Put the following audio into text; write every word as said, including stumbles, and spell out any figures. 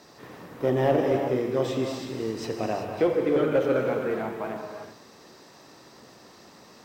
tener este, dosis eh, separadas. ¿Qué objetivo es el plazo de la cartera, Juanes?